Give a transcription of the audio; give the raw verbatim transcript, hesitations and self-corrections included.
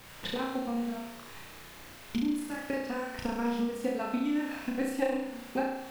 Schlafwandler. Dienstag der Tag, da war ich ein bisschen labil, ein bisschen, ne?